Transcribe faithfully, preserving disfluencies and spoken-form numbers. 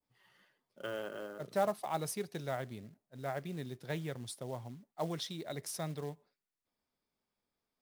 آه بتعرف على سيرة اللاعبين اللاعبين اللي تغير مستواهم، أول شيء ألكساندرو